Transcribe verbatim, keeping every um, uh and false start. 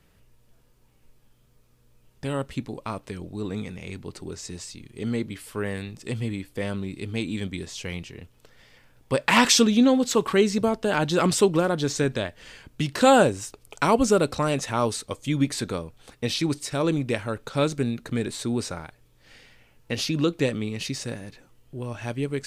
There are people out there willing and able to assist you. It may be friends, it may be family, it may even be a stranger. But actually, you know what's so crazy about that? I just, I'm so glad I just said that. Because I was at a client's house a few weeks ago, and she was telling me that her husband committed suicide. And she looked at me and she said, well, have you ever